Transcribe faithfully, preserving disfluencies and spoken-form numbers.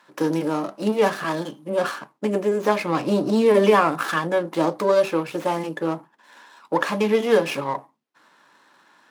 的那个音乐含那个含那个那个叫什么音音乐量含的比较多的时候，是在那个我看电视剧的时候。